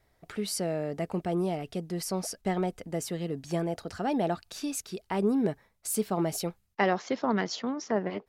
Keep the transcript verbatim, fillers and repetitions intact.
plus euh, d'accompagner à la quête de sens, permettent d'assurer le bien-être au travail. Mais alors, qui est-ce qui anime ces formations ? Alors, ces formations, ça va être